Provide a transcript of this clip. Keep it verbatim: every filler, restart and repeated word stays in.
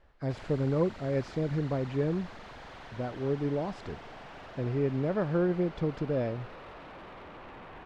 As for the note I had sent him by Jim, that worthy lost it, and he had never heard of it till today.